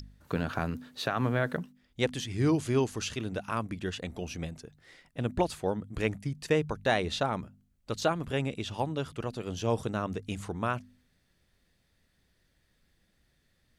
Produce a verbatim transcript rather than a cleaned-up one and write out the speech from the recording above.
kunnen gaan samenwerken. Je hebt dus heel veel verschillende aanbieders en consumenten. En een platform brengt die twee partijen samen. Dat samenbrengen is handig doordat er een zogenaamde informatie